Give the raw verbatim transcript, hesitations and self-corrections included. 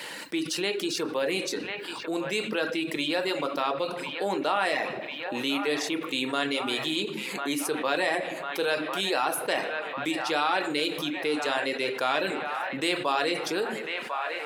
पिछले किश ब'रें च उं'दी प्रतिक्रिया दे मताबक होंदा आया ऐ। लीडरशिप टीमा ने मिगी इस ब'रै तरक्की आस्तै विचार नेईं कीते जाने दे कारण दे बारे च